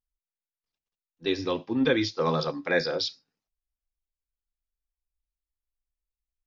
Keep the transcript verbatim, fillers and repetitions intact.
Des del punt de vista de les empreses.